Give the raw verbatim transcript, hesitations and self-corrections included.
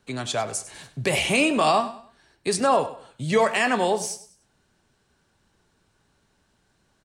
on Shabbos. Behema is no, your animals